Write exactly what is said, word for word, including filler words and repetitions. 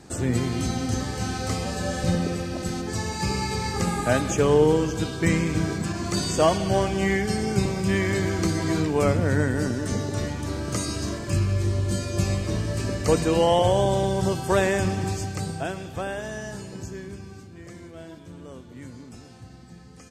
And chose to be someone you knew you were. But to all the friends and fans